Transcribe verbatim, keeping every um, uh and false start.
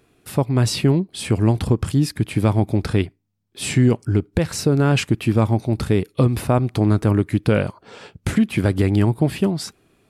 Formation sur l'entreprise que tu vas rencontrer, sur le personnage que tu vas rencontrer, homme-femme, ton interlocuteur. Plus tu vas gagner en confiance